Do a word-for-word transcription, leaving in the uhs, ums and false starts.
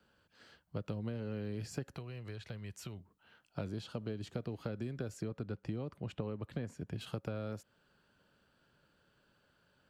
ואתה אומר, יש סקטורים ויש להם ייצוג. אז יש לך בלשכת עורכי הדין, תעשיות הדתיות, כמו שאתה רואה בכנסת. יש לך את